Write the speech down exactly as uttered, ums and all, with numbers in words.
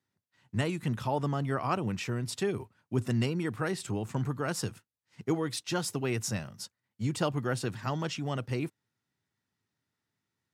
Now you can call them on your auto insurance too with the Name Your Price tool from Progressive. It works just the way it sounds. You tell Progressive how much you want to pay.